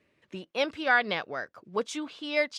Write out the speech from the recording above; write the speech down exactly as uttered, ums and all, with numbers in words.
The N P R Network, what you hear